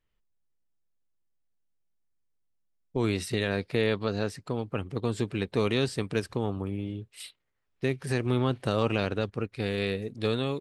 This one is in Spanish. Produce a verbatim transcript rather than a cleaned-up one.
Uy, sí, la verdad que pasa así como por ejemplo con supletorios, siempre es como muy, tiene que ser muy matador, la verdad, porque yo no,